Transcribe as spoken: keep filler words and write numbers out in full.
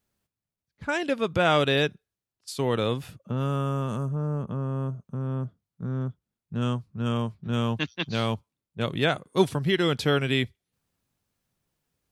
kind of about it, sort of. Uh, uh, uh, uh, uh, no, no, no, no, no. Yeah. Oh, From Here to Eternity.